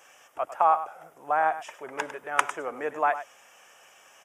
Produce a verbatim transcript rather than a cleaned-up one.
a top latch. We moved it down to a mid latch.